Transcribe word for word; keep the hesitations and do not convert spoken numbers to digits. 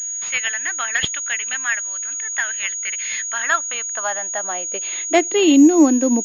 ಸಮಸ್ಯೆಗಳನ್ನು ಬಹಳಷ್ಟು ಕಡಿಮೆ ಮಾಡಬಹುದು ಅಂತ ತಾವು ಹೇಳ್ತೀರಿ. ಬಹಳ ಉಪಯುಕ್ತವಾದಂಥ ಮಾಹಿತಿ. ಡಾಕ್ಟ್ರೆ, ಇನ್ನೂ ಒಂದು